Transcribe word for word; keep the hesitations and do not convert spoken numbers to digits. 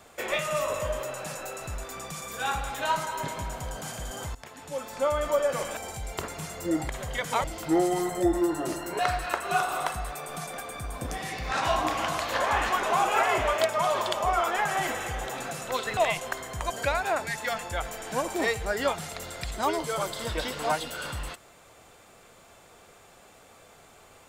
Posição, hein, Moreno? Aqui é posição, hein, Moreno? Olha o cara! Aqui, ó. Ei, aí, ó. Não, não, aqui, aqui.